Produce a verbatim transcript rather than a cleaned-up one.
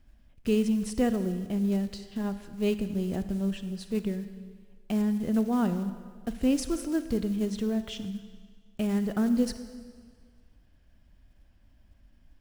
gazing steadily and yet half vacantly at the motionless figure, and in a while a face was lifted in his direction, and undis-